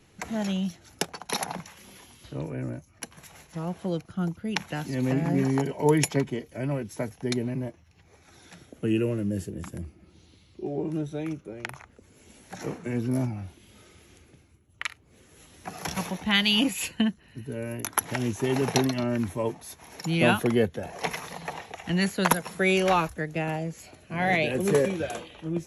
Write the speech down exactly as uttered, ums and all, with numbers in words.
Honey. Oh, wait a minute. It's all full of concrete dust. Yeah, maybe, maybe you always check it. I know it starts digging in it. But you don't want to miss anything. Oh, won't miss anything. Oh, there's another one. Couple pennies. It's all right. Penny save the penny iron, folks. Yeah. Don't forget that. And this was a free locker, guys. All right. That's Let me it. see that. Let me see.